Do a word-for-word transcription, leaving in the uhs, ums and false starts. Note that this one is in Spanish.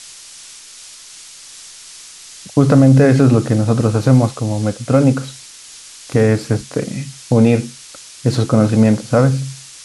Justamente eso es lo que nosotros hacemos como mecatrónicos, que es este, unir esos conocimientos, ¿sabes?